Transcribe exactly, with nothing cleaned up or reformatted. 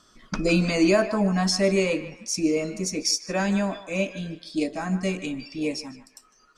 De inmediato una serie de incidentes extraños e inquietantes empiezan.